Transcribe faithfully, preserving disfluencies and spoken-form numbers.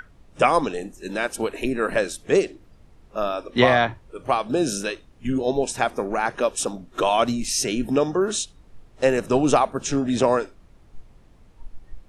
dominant, and that's what Hader has been. Uh, the yeah. Problem, the problem is, is that you almost have to rack up some gaudy save numbers, and if those opportunities aren't